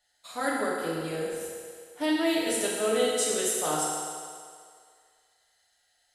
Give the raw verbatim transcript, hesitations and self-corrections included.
hardworking youth. Henry is devoted to his foster